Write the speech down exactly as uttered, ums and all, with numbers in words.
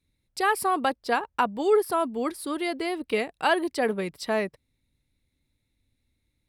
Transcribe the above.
बच्चासँ बच्चा आ बूढ़ सँ बूढ़ सूर्यदेव के अर्घ्य चढ़बैत छथि।